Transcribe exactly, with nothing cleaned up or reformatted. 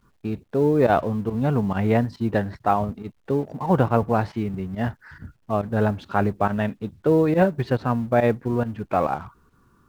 Itu ya untungnya lumayan sih, dan setahun itu aku udah kalkulasi intinya, eh, dalam sekali panen itu ya bisa sampai puluhan juta lah.